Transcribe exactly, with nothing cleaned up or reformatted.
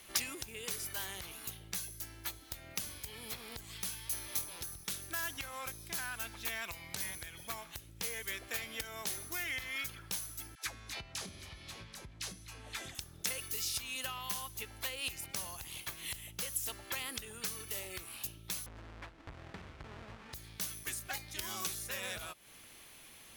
do his thing. Mm. Now you're the kind of gentleman that wants everything your way. Take the sheet off your face, boy. It's a brand new day. Respect yourself.